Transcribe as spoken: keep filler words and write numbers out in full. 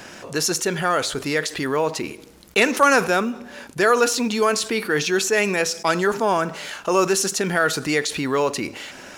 This is Tim Harris with eXp Realty. In front of them, they're listening to you on speaker as you're saying this on your phone. Hello, this is Tim Harris with eXp Realty.